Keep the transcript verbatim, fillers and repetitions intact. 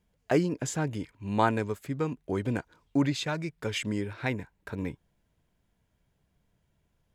ꯑꯏꯪ ꯑꯁꯥꯒꯤ ꯃꯥꯟꯅꯕ ꯐꯤꯚꯝ ꯑꯣꯏꯕꯅ ꯑꯣꯔꯤꯁꯥꯒꯤ ꯀꯁꯃꯤꯔ ꯍꯥꯏꯅ ꯈꯪꯅꯩ꯫